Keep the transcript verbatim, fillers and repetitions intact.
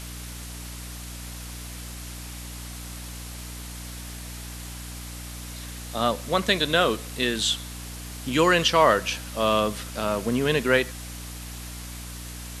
Uh, one thing to note is you're in charge of uh, when you integrate